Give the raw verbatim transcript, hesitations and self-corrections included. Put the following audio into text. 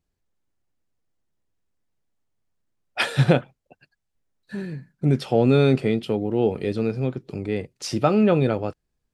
근데 저는 개인적으로 예전에 생각했던 게 지방령이라고